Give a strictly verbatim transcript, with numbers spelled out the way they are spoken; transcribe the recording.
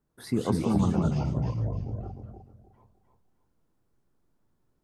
سي اصلا ولا لا؟